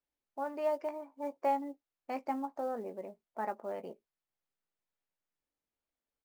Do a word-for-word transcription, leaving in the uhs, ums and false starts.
Un día que estén, estemos todos libres para poder ir.